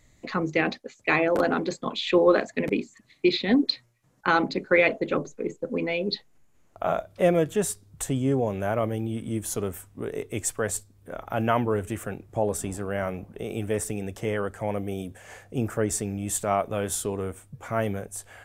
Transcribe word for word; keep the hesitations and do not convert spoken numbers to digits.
it comes down to the scale, and I'm just not sure that's going to be sufficient um, to create the jobs boost that we need. Uh, Emma, just to you on that, I mean, you, you've sort of expressed a number of different policies around investing in the care economy, increasing Newstart, those sort of payments.